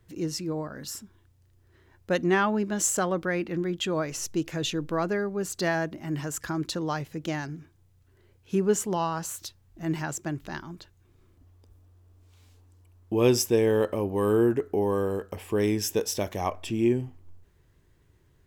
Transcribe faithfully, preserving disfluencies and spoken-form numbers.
is yours. But now we must celebrate and rejoice because your brother was dead and has come to life again. He was lost and has been found. Was there a word or a phrase that stuck out to you?